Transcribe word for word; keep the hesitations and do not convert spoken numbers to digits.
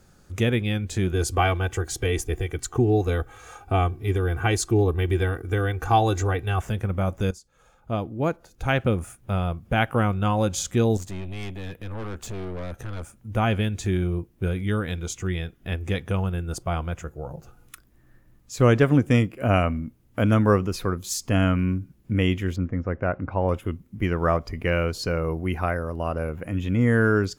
getting into this biometric space. They think it's cool. They're um, either in high school or maybe they're they're in college right now thinking about this. Uh, what type of uh, background, knowledge, skills do you need in, in order to uh, kind of dive into uh, your industry and, and get going in this biometric world? So I definitely think um, a number of the sort of STEM majors and things like that in college would be the route to go. So we hire a lot of engineers,